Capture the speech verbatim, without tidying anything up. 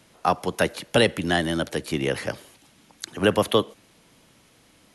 από τα, πρέπει να είναι ένα από τα κυρίαρχα. Βλέπω αυτό